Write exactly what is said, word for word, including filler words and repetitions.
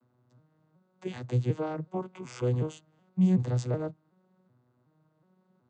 Déjate llevar por tus sueños, mientras la